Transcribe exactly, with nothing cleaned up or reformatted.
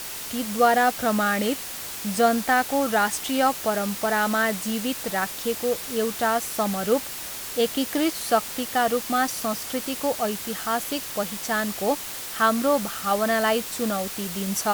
तीद्वारा प्रमाणित, जनताको राष्ट्रिय परम्परामा जीवित राखिएको एउटा समरूप, एकीकृत शक्तिका रूपमा संस्कृतिको ऐतिहासिक पहिचानको हाम्रो भावनालाई चुनौती दिन्छ।